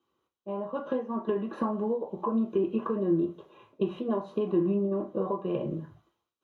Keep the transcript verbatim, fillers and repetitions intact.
Elle représente le Luxembourg au Comité économique et financier de l'Union européenne.